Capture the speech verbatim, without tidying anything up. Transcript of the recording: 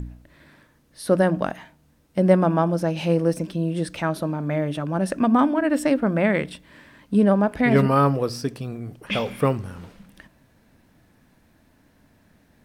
So then what? And then my mom was like, hey, listen, can you just counsel my marriage? I want to say, my mom wanted to save her marriage. You know, my parents. Your mom was seeking help from them.